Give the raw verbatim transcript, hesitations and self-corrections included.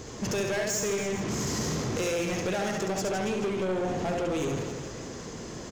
Esto de traerse eh, inesperadamente pasó a la micro y lo atropelló.